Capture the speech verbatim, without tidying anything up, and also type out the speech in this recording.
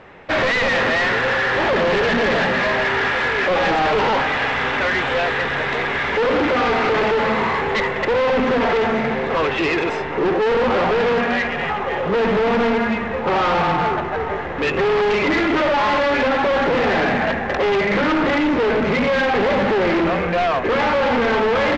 thirty seconds. Oh, Jesus. Mid-morning. Mid-morning. Number ten. A two piece of G M history. Oh, no.